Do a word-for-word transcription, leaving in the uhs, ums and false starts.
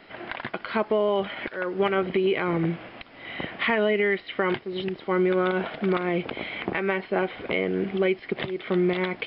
a couple, or one of the um, highlighters from Physicians Formula, my M S F and Lightscapade from MAC,